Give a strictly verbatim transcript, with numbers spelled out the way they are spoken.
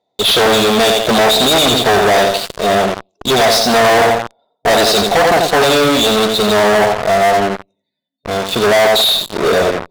ensuring you make the most meaningful work. Um, you must know what is important for you. You need to know, um, uh, figure out uh,